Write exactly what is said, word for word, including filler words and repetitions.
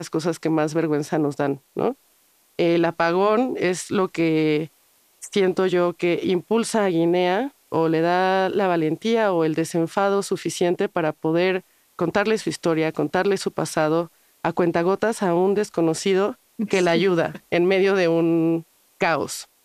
las cosas que más vergüenza nos dan, ¿no? El apagón es lo que siento yo que impulsa a Guinea o le da la valentía o el desenfado suficiente para poder contarle su historia, contarle su pasado a cuentagotas a un desconocido que la ayuda en medio de un caos.